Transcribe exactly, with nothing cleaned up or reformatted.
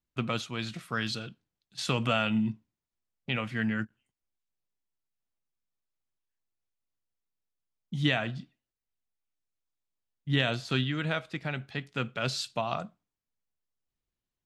the best ways to phrase it. So then, you know, if you're near, yeah, y- yeah. So you would have to kind of pick the best spot